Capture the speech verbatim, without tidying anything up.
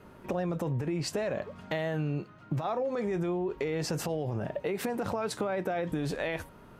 alleen maar tot drie sterren. En waarom ik dit doe is het volgende. Ik vind de geluidskwaliteit dus echt